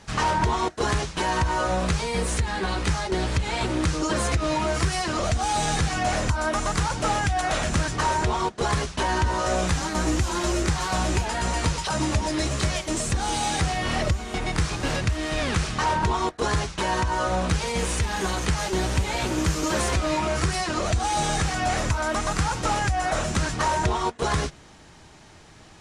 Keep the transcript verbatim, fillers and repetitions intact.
I won't back out. It's time I'm gonna think. Let's go a little harder, harder, harder. I won't back out. I'm on my way. I'm only getting started. I won't back out. It's time I'm gonna think. Let's go a little harder, harder, harder. I won't back.